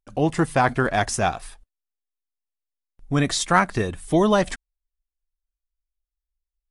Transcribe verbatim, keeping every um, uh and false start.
Ultrafactor X F. When extracted, four life